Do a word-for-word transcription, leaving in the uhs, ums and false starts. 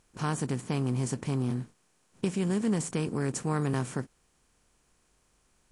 positive thing in his opinion. If you live in a state where it's warm enough for